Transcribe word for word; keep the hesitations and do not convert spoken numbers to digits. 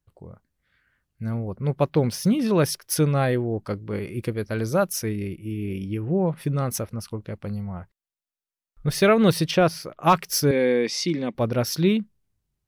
такое. Ну, вот. Ну, потом снизилась цена его, как бы, и капитализации, и его финансов, насколько я понимаю. Но все равно сейчас акции сильно подросли.